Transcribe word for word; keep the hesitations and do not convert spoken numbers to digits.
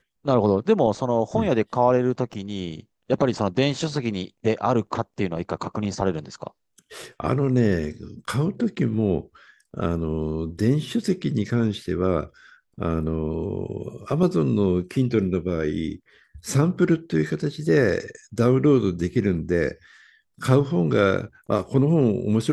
なるほど。でも、その本屋うん。で買われるときに、やっぱりその電子書籍にであるかっていうのは一回確認されるんですか？あのね、買うときも、あの、電子書籍に関しては、あの、Amazon の Kindle の場合、サンプルという形でダウンロードできるんで、買う本が、あ、この本面白